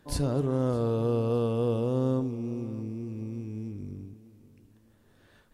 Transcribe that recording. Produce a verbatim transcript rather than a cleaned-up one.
ترام